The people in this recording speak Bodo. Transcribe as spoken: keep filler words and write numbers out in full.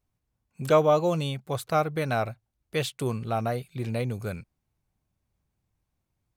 गावबा गावनि पस्टार बेनार पेसटुन लानाय लिरनाय नुगोन